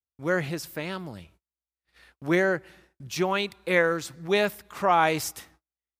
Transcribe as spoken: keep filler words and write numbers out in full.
We're his family. We're joint heirs with Christ